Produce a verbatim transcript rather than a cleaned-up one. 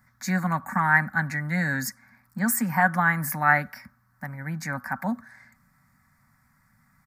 juvenile crime under news, you'll see headlines like, let me read you a couple.